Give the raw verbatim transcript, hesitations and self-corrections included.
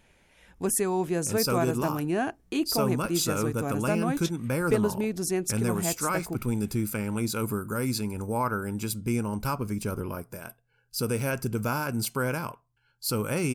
Você ouve às oito horas da manhã e com reprise às oito horas da noite pelos mil e duzentos quilohertz da C U between the two families over grazing and water and just being on top of each other like that. So they had to divide and spread out. So A